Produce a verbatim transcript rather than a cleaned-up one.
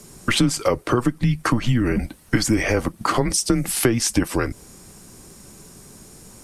Horses are perfectly coherent if they have a constant phase difference.